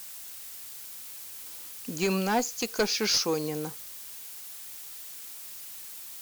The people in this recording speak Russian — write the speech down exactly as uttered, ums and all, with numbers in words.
гимнастика шишонина